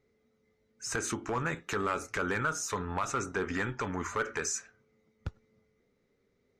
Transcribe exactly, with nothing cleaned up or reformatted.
Se supone que las galenas son masas de viento muy fuertes.